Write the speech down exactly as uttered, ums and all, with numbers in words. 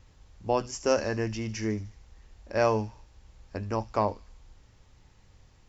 Monster Energy Drink Elle and Knockout